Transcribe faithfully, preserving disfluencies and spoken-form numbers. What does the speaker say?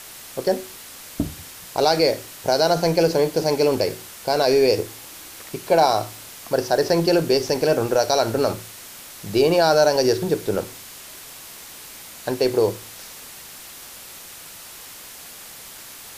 Okay. అలాగే ప్రధాన సంఖ్యలు సంయుక్త సంఖ్యలు ఉంటాయి, కానీ అవి వేరు. ఇక్కడ మరి సరి సంఖ్యలు బేస్ సంఖ్యలు రెండు రకాలు అంటున్నాం. దేని ఆధారంగా చేసుకుని చెప్తున్నాం అంటే ఇప్పుడు